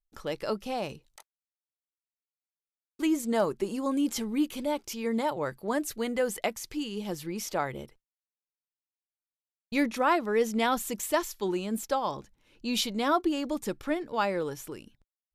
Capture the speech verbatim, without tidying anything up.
Click OK. Please note that you will need to reconnect to your network once Windows X P has restarted. Your driver is now successfully installed. You should now be able to print wirelessly.